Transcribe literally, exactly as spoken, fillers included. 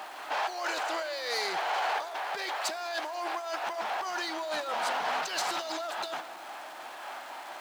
Four to three. A big-time home run for Bernie Williams. Just to the left of